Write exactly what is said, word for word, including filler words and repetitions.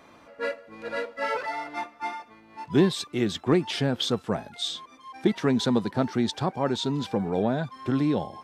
This is Great Chefs of France, featuring some of the country's top artisans from Rouen to Lyon.